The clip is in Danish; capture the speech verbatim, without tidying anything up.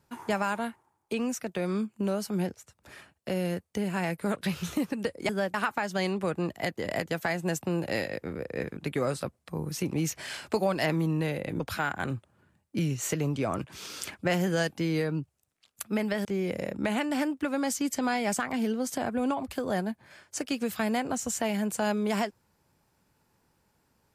Jeg var der. Ingen skal dømme noget som helst. Øh, det har jeg gjort rigtigt. Jeg, jeg har faktisk været inde på den, at, at jeg faktisk næsten, øh, øh, det gjorde jeg så på sin vis, på grund af min øh, pran i Celine Dion. Hvad hedder det? Øh, men hvad det? Øh, men han, han blev ved med at sige til mig, at jeg sang af helvedes til, og jeg blev enormt ked af det. Så gik vi fra hinanden, og så sagde han så, at jeg har